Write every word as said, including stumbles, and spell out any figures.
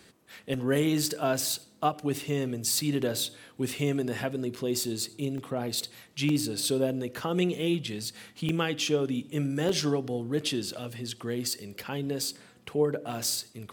and raised us up with him and seated us with him in the heavenly places in Christ Jesus, so that in the coming ages he might show the immeasurable riches of his grace and kindness toward us in Christ.